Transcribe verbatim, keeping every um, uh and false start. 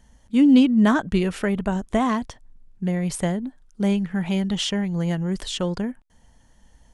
"You need not be afraid about that," Mary said, laying her hand assuringly on Ruth's shoulder.